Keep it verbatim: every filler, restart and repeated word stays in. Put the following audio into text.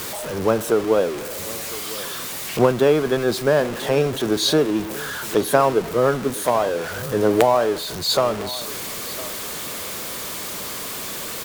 and went their way. When David and his men came to the city, they found it burned with fire, and their wives and sons